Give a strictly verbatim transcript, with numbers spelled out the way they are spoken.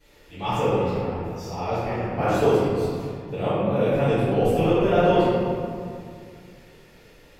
di massa originale, passagem, mais todos isso. Então, cada tu gosta, cada todos.